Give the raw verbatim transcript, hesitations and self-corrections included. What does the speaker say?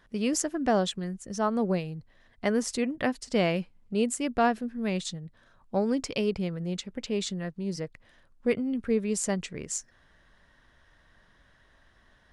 The use of embellishments is on the wane, and the student of today needs the above information only to aid him in the interpretation of music written in previous centuries.